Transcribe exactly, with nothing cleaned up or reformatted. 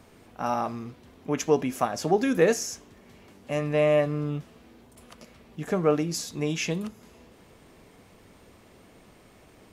um, which will be fine. So we'll do this, and then you can release nation.